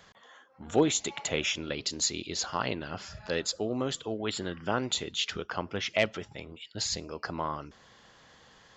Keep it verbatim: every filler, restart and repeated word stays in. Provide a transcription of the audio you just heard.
Voice dictation latency is high enough that it's almost always an advantage to accomplish everything in a single command.